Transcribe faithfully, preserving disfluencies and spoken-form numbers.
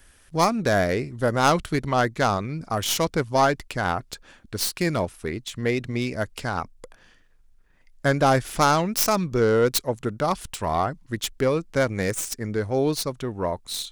One day, when out with my gun, I shot a white cat, the skin of which made me a cap. And I found some birds of the dove tribe which built their nests in the holes of the rocks.